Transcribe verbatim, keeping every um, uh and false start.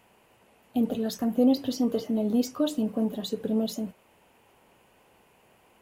Entre las canciones presentes en el disco se encuentra su primer sencillo.